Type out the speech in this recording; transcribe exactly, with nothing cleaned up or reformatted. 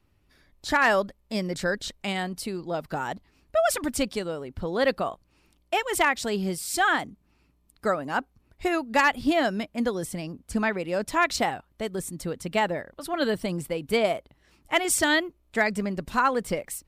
child in the church and to love God, but wasn't particularly political. It was actually his son growing up who got him into listening to my radio talk show. They'd listen to it together. It was one of the things they did. And his son dragged him into politics.